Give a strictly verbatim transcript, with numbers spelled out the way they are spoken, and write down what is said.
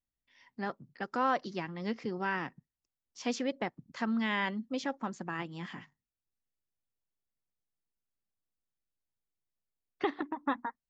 แล้วแล้วก็อีกอย่างหนึ่งก็คือว่าใช้ชีวิตแบบทำงานไม่ชอบความสบายอย่างเงี้ยค่ะ